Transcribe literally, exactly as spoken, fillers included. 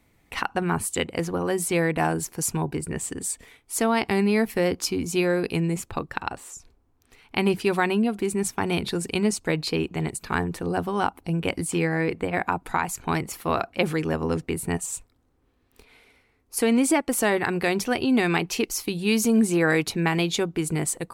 cut the mustard, as well as Xero does for small businesses. So I only refer to Xero in this podcast. And if you're running your business financials in a spreadsheet, then it's time to level up and get Xero. There are price points for every level of business. So in this episode, I'm going to let you know my tips for using Xero to manage your business